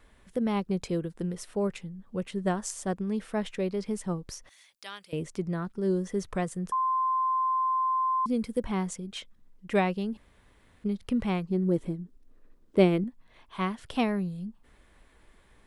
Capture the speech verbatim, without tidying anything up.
The magnitude of the misfortune, which thus suddenly frustrated his hopes, Dantes did not lose his presence into the passage, dragging his companion with him. Then, half carrying